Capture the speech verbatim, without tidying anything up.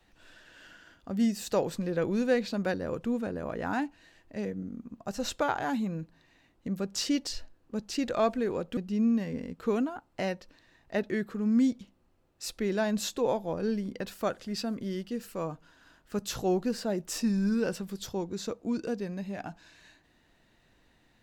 Og vi står sådan lidt og udveksler, hvad laver du, hvad laver jeg? Øhm, og så spørger jeg hende, jamen, hvor tit, hvor tit oplever du med dine øh, kunder, at, at økonomi spiller en stor rolle i, at folk ligesom ikke får, får trukket sig i tide, altså får trukket sig ud af denne her